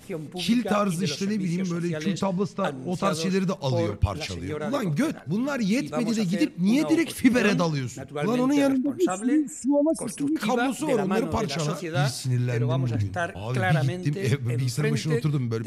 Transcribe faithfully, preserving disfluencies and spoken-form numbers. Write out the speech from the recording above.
kil tarzı işte ne bileyim böyle kül tablası da o tarz şeyleri de alıyor, parçalıyor. Ulan göt bunlar yetmedi de gidip niye direkt fibere dalıyorsun? Ulan onun yanında bir su ama sistemi kablosu var, onları parçala. İyi sinirlendim bugün. Abi gittim bilgisayarın başına oturdum böyle.